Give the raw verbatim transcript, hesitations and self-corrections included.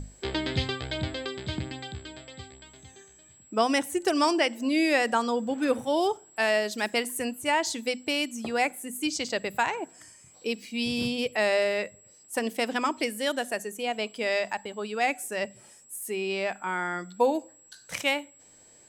Bon, merci tout le monde d'être venu dans nos beaux bureaux. Euh, je m'appelle Cynthia, je suis V P du U X ici chez Shopify. Et puis, euh, ça nous fait vraiment plaisir de s'associer avec euh, Apéro U X. C'est un beau, très